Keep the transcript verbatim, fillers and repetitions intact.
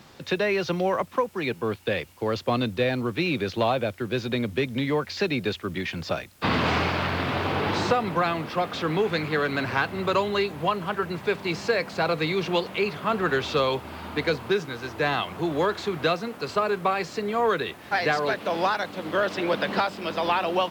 Today is a more appropriate birthday. Correspondent Dan Raviv is live after visiting a big New York City distribution site. Some brown trucks are moving here in Manhattan, but only one hundred fifty-six out of the usual eight hundred or so, because business is down. Who works, who doesn't, decided by seniority. I Darryl... expect a lot of conversing with the customers, a lot of welcome.